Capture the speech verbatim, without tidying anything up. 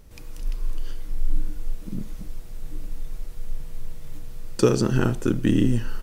Doesn't have to be